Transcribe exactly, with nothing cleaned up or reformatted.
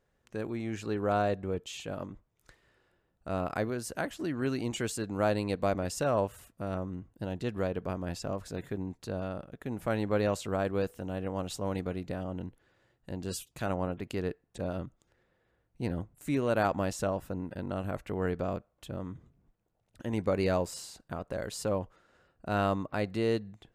that we usually ride, which um, uh, I was actually really interested in riding it by myself, um, and I did ride it by myself because I couldn't uh, I couldn't find anybody else to ride with, and I didn't want to slow anybody down, and and just kind of wanted to get it, uh, you know, feel it out myself, and and not have to worry about um, anybody else out there. So um, I did